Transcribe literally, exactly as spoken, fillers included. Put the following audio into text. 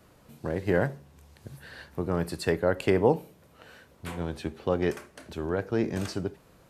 right here. We're going to take our cable, we're going to plug it directly into the